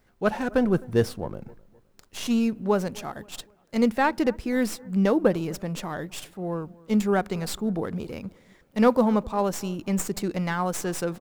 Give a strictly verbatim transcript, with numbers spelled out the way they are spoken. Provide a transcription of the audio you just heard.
What happened with this woman? She wasn't charged. And in fact, it appears nobody has been charged for interrupting a school board meeting. An Oklahoma Policy Institute analysis of